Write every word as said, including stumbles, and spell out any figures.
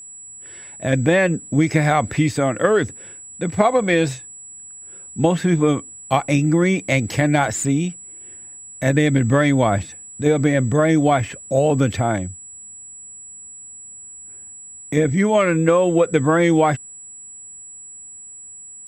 And then we can have peace on earth. The problem is most people are angry and cannot see, and they have been brainwashed. They are being brainwashed all the time. If you want to know what the brainwash